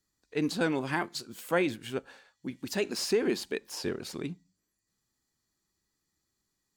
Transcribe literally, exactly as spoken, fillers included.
internal house phrase, which is, we, we take the serious bit seriously.